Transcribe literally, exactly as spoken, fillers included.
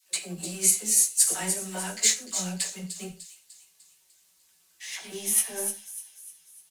Dies ist zu einem magischen Ort mit mir. Schließe